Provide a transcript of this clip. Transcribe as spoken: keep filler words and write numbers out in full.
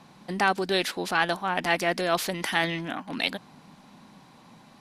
大部队出发的话，大家都要分摊，然后每个